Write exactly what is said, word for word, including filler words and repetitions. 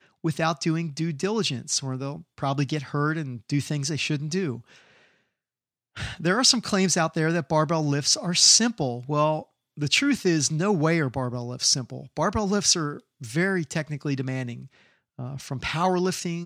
without doing due diligence, or they'll probably get hurt and do things they shouldn't do. There are some claims out there that barbell lifts are simple. Well, the truth is no way are barbell lifts simple. Barbell lifts are very technically demanding, uh, from powerlifting